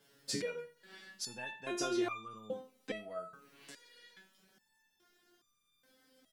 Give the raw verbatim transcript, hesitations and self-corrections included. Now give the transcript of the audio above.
together. So that, that tells you how little they were.